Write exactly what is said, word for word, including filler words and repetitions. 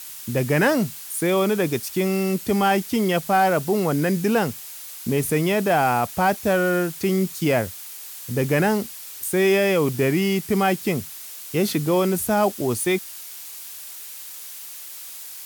Daga nan sai wani daga cikin tumakin ya fara bin wannan dilan mai sanye da fatar tinkiyar. Daga nan sai ya yaudari tumakin, ya shiga wani saƙo sai